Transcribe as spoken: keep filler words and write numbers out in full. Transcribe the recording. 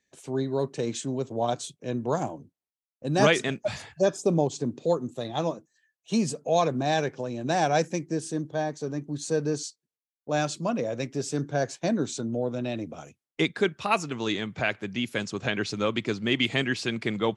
three rotation with Watts and Brown. And that's, right. and that's, that's the most important thing. I don't, he's automatically in that. I think this impacts, I think we said this last Monday, I think this impacts Henderson more than anybody. It could positively impact the defense with Henderson, though, because maybe Henderson can go